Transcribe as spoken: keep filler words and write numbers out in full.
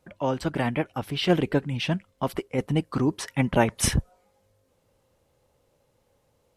The court also granted official recognition of the ethnic groups and tribes.